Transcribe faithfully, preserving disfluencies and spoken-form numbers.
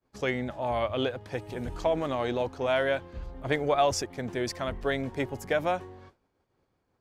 clean or a litter pick in the common or your local area. I think what else it can do is kind of bring people together.